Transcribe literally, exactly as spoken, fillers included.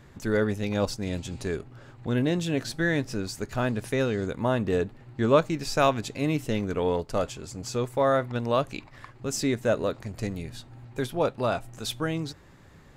through everything else in the engine too. When an engine experiences the kind of failure that mine did, you're lucky to salvage anything that oil touches, and so far I've been lucky. Let's see if that luck continues. There's what left? The springs,